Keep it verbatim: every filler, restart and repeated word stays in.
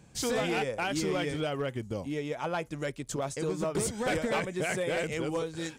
Actually, yeah, I actually yeah, liked yeah. that record though. Yeah, yeah, I like the record too. I still love it. It was a good record. Yeah, I'm gonna just say it, it wasn't.